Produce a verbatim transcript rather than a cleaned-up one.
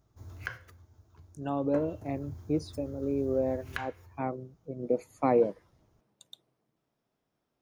Noble and his family were not harmed in the fire.